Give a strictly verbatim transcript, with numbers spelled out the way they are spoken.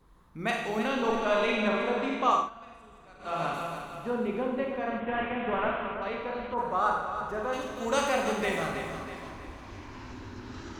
ਮੈਂ ਉਹਨਾਂ ਲੋਕਾਂ ਲਈ ਨਫ਼ਰਤ ਦੀ ਭਾਵਨਾ ਮਹਿਸੂਸ ਕਰਦਾ ਹਾਂ ਜੋ ਨਿਗਮ ਦੇ ਕਰਮਚਾਰੀਆਂ ਦੁਆਰਾ ਸਫ਼ਾਈ ਕਰਨ ਤੋਂ ਬਾਅਦ ਜਗ੍ਹਾ ਨੂੰ ਕੂੜਾ ਕਰ ਦਿੰਦੇ ਹਨ।